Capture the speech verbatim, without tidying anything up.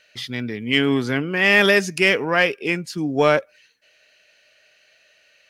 in the news, and man, let's get right into what